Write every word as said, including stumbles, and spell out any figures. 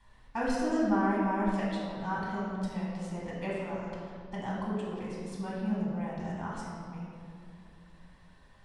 I was still admiring my reflection when Aunt Helen turned to say that Everard and Uncle George had been smoking on the veranda and asking for me.